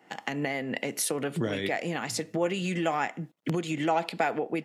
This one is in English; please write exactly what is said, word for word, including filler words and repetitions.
And then it's sort of, right. we get, you know, I said, what do you like? What do you like about what we're